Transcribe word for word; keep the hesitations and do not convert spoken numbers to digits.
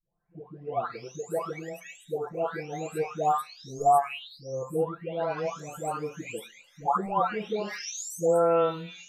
Acum,